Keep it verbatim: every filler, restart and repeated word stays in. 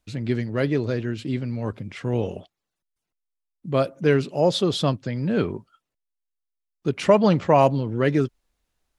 and giving regulators even more control. But there's also something new. The troubling problem of regulatory